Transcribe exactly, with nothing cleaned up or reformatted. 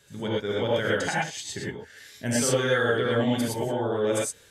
what, the, what they're attached to. And so there are, there are moments before where let's